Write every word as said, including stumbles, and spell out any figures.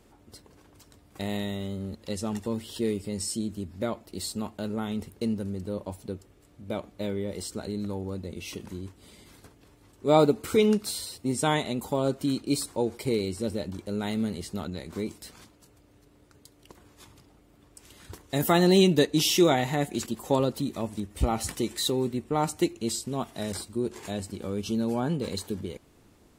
And example here, you can see the belt is not aligned in the middle of the belt area. It's slightly lower than it should be. Well, the print design and quality is okay, it's just that the alignment is not that great. And finally, the issue I have is the quality of the plastic. So the plastic is not as good as the original one. There is to be